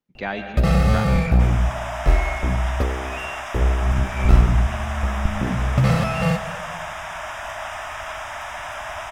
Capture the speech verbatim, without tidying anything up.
guide you around.